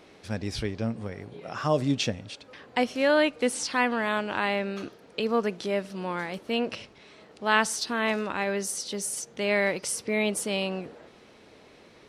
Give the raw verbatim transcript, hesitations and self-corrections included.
twenty-three, don't we? How have you changed? I feel like this time around I'm able to give more. I think last time I was just there experiencing